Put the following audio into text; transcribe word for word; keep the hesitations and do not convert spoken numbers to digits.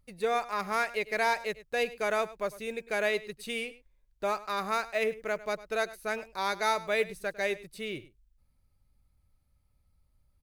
जँ अहाँ एकरा एतहि करब पसिन करैत छी तँ अहाँ एहि प्रपत्रक सङ्ग आगाँ बढ़ि सकैत छी।